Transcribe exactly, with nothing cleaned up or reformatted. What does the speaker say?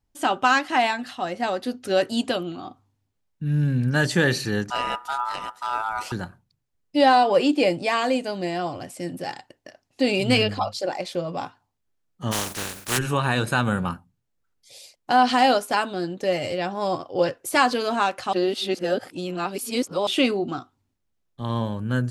小八开阳考一下，我就得一等了。嗯，那确实是的。对啊，我一点压力都没有了。现在对于那个考嗯，试来说吧，哦，对，不是说还有三门吗？呃，还有三门对，然后我下周的话考的是学和一，然后其实税务嘛。哦，那